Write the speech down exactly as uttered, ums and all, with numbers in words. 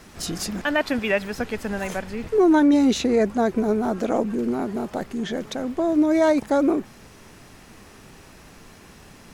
A na czym widać wysokie ceny najbardziej? No na mięsie jednak, na, na drobiu, na, na takich rzeczach, bo no jajka, no